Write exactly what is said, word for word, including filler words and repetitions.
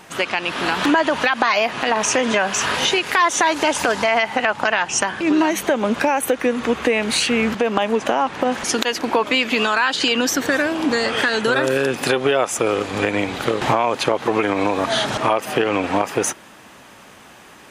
de caniculă? Mă duc la baie, la Sânjos. Și casa e destul de răcoroasă. Mai stăm în casă când putem și bem mai multă apă. Sunteți cu copiii prin oraș și ei nu suferă de căldură? E, trebuia să venim, că au ceva probleme în oraș. Altfel nu, altfel